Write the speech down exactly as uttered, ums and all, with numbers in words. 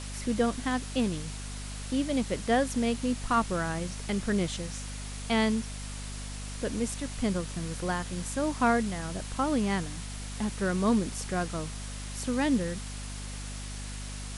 who don't have any, even if it does make me pauperized and pernicious, and—" But Mister Pendleton was laughing so hard now that Pollyanna, after a moment's struggle, surrendered.